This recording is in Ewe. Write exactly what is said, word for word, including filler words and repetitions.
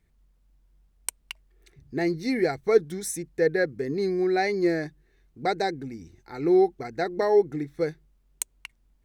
Nigeria ƒe du si te ɖe Benin ŋu lae nye Gbadagli alo Gbadagbawo gliƒe.